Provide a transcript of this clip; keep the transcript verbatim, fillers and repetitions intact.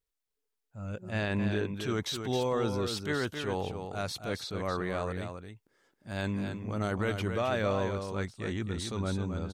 uh, and, and to explore the spiritual aspects of our reality. And, and when I read your bio, it's like, yeah, you've been swimming in the